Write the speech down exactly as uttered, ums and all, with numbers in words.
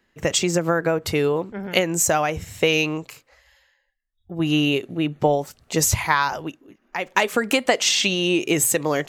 that she's a Virgo too. Mm-hmm. And so I think we we both just have we I, I forget that she is similar